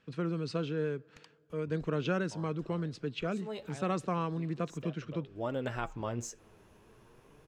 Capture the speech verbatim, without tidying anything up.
tot felul de mesaje de încurajare, să mai aduc oameni speciali. În seara asta am un invitat cu totul și cu totul. One and a half months